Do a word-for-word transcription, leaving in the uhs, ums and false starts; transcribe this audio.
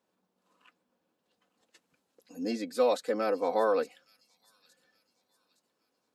And these exhausts came out of a Harley.